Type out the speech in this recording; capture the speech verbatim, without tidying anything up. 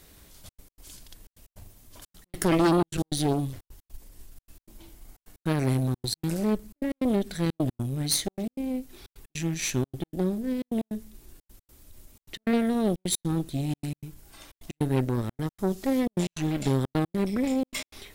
Colline oiseaux. Par les monts et les plaines, traînant et souillés, je chante dans l'aine. Tout le long du sentier, je vais boire à la fontaine, je dors dans les blés,